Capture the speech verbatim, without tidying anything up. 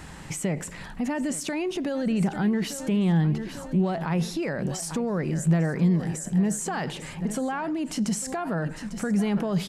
Six, I've had this strange ability to understand what I hear, the stories that are in this. And as such, it's allowed me to discover, for example,